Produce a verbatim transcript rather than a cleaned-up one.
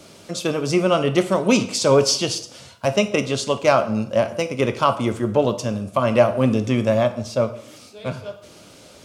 And it was even on a different week. So it's just, I think they just look out and I think they get a copy of your bulletin and find out when to do that. And so... Uh,